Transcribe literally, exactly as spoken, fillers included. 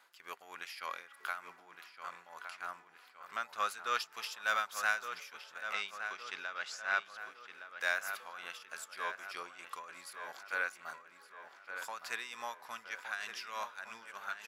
که به قول شاعر غم بود اما کم بود. من تازه داشت پشت لبم سبز میشد و این پشت لبش سبز بود. دستهایش از جا به جای گاری زاختر از من. خاطره ما کنج پنج راه هنوز و همچنان